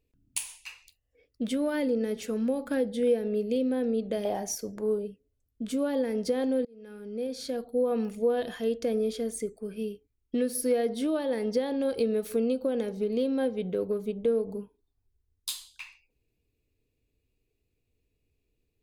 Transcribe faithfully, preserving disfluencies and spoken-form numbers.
Jua linachomoka juu ya milima mida ya asubuhi. Jua la njano linaonyesha kuwa mvua haitanyesha siku hii. Nusu ya jua la njano imefunikwa na vilima vidogo vidogo.